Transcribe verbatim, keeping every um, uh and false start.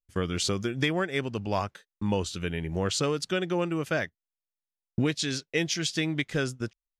further. So they weren't able to block most of it anymore. So it's going to go into effect, which is interesting because the